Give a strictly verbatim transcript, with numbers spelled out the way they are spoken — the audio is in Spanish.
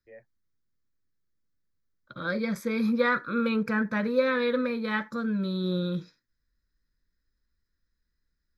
Bien. Ay, ya sé, ya me encantaría verme ya con mi